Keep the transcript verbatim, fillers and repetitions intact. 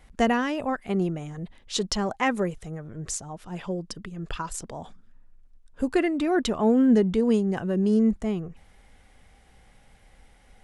That I or any man should tell everything of himself I hold to be impossible. Who could endure to own the doing of a mean thing?